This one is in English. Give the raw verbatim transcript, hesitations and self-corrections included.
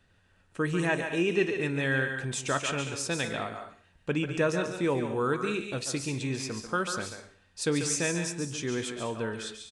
For he had aided in their construction of the synagogue, but he doesn't feel worthy of seeking Jesus in person, so he sends the Jewish elders